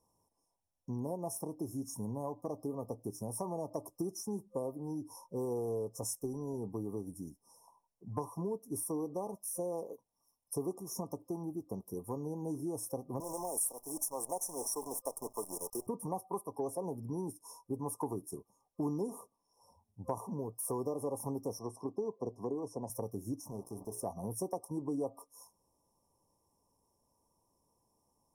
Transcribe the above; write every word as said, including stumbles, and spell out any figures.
Не на стратегічній, не оперативно-тактичній, а саме на тактичній певній е, частині бойових дій. Бахмут і Солидар – це, це виключно тактильні відтинки. Вони не є, вони не мають стратегічного значення, якщо в них так не повірити. І тут в нас просто колосальна відмінність від московитів. У них Бахмут, Солидар зараз вони теж розкрутили, перетворилися на стратегічне якесь досягнення. Це так ніби як